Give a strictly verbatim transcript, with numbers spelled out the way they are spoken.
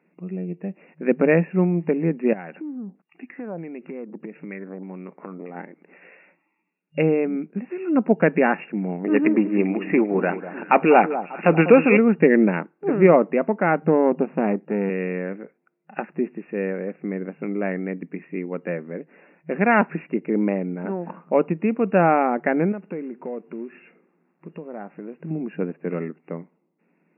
πώς λέγεται, thepressroom.gr. Mm. Δεν ξέρω αν είναι και έντυπη εφημερίδα ή μόνο online. Ε, δεν θέλω να πω κάτι άσχημο mm-hmm. για την πηγή μου, σίγουρα. Mm-hmm. Απλά θα τους δώσω λίγο στερνά. Mm. Διότι από κάτω το site ε, αυτής της ε, εφημερίδας online, έν ντι πι σι, whatever, γράφει συγκεκριμένα mm. ότι τίποτα, κανένα από το υλικό τους. Πού το γράφει, δώστε μου μισό δευτερόλεπτο.